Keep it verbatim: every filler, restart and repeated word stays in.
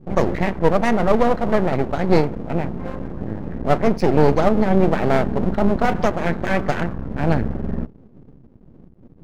cũng đủ khác, vừa có thấy mà nói với không đem lại hiệu quả gì, phải là và cái sự lừa dối nhau như vậy là cũng không có cho ai cả, phải là